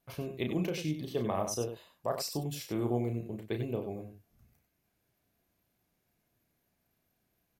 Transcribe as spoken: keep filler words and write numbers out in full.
in unterschiedlichem Maße Wachstumsstörungen und Behinderungen.